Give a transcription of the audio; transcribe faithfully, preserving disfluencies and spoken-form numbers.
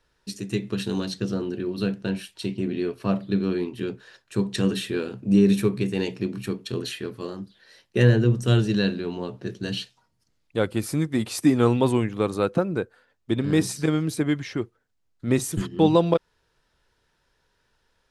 İşte tek başına maç kazandırıyor. Uzaktan şut çekebiliyor. Farklı bir oyuncu. Çok çalışıyor. Diğeri çok yetenekli. Bu çok çalışıyor falan. Genelde bu tarz ilerliyor muhabbetler. Ya kesinlikle ikisi de inanılmaz oyuncular zaten de. Benim Messi Evet. dememin sebebi şu. Messi Hı hı. futboldan